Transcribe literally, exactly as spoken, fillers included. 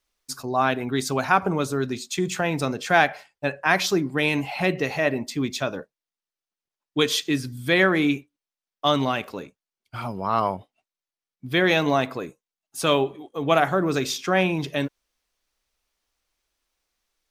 collide in Greece. So what happened was there were these two trains on the track that actually ran head to head into each other, which is very unlikely. Oh, wow. Very unlikely. So what I heard was a strange and